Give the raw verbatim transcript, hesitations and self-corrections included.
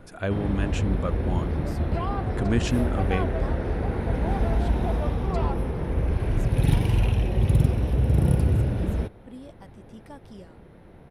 I will mention but one. Commission of April.